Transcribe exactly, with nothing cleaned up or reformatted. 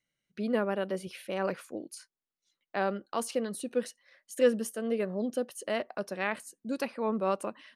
binnen waar dat hij zich veilig voelt. Um, als je een super stressbestendige hond hebt, hè, uiteraard, doe dat gewoon buiten.